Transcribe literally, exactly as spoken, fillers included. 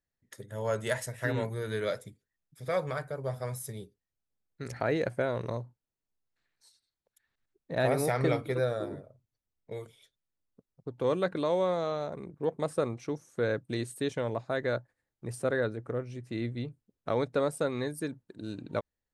اللي هو دي احسن حاجه امم. موجوده دلوقتي، فتقعد معاك اربع خمس سنين. حقيقة فعلا اه. يعني خلاص يا عم ممكن لو كده برضو قول. كنت اقول لك اللي هو نروح مثلا نشوف بلاي ستيشن ولا حاجة، نسترجع ذكريات جي تي اي في. او انت مثلا ننزل،